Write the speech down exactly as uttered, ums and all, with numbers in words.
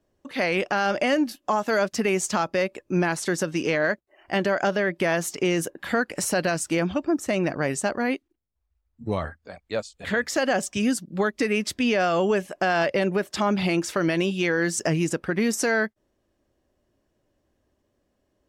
Okay, um, and author of today's topic, Masters of the Air. And our other guest is Kirk Sadusky. I hope I'm saying that right. Is that right? You are. Yes. Kirk Sadusky, who's worked at H B O with uh, and with Tom Hanks for many years. Uh, he's a producer.